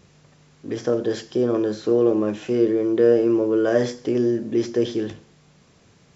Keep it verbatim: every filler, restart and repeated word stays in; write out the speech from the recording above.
Based off the skin on the sole of my feet render immobilized, still blister healed.